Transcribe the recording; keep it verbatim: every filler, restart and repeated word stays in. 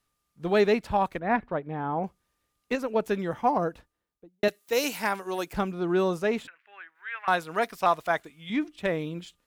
the way they talk and act right now isn't what's in your heart, but yet they haven't really come to the realization and fully realize and reconcile the fact that you've changed